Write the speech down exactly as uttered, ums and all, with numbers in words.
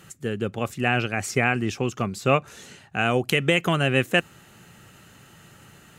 de, de profilage racial, des choses comme ça. Euh, au Québec, on avait fait